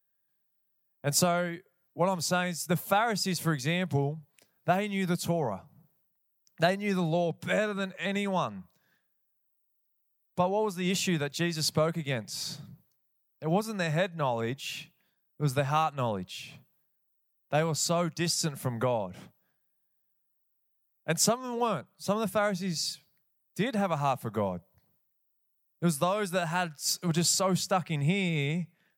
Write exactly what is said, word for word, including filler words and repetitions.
And so what I'm saying is the Pharisees, for example, they knew the Torah. They knew the law better than anyone. But what was the issue that Jesus spoke against? It wasn't their head knowledge, it was their heart knowledge. They were so distant from God. And some of them weren't. Some of the Pharisees did have a heart for God. It was those that had were just so stuck in here